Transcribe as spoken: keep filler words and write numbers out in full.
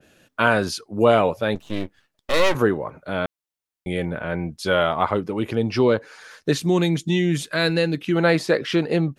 as well. Thank you, everyone, uh, in, and uh, I hope that we can enjoy this morning's news and then the Q and A section in